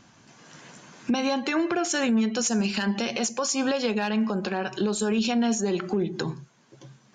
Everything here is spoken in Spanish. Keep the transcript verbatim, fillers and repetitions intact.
Mediante un procedimiento semejante es posible llegar a encontrar los orígenes del culto.